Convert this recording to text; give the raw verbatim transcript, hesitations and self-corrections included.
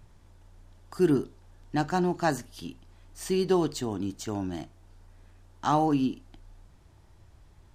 来る中野和樹水道町に丁目、葵